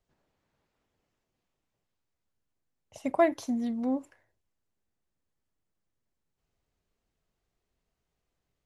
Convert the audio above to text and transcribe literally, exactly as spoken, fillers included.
C'est quoi le kidibou?